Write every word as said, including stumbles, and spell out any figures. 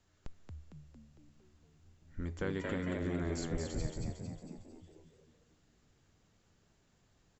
Металлика, медленная смерть.